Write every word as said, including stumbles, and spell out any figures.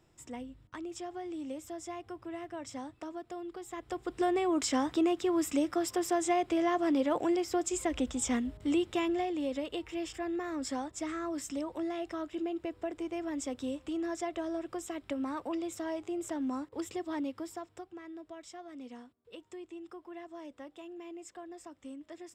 अनि जब लीले सजायको कुरा गर्छ तब त उनको सातो पुत्लो नै उड्छ किनकि उसले कस्तो सजाय देला भनेर उनले सोचिसकेकी छन्। ली क्याङलाई लिएर एक रेस्टुरेन्टमा आउँछ जहाँ उसले उनलाई एक अग्रिमेन्ट पेपर दिँदै भन्छ कि तीन हजार डलरको सट्टामा उनले सय दिनसम्म उसले भनेको सब थोक मान्नु पर्छ भनेर। एक दुई दिनको कुरा भए त क्याङ म्यानेज गर्न सक्थिन् तर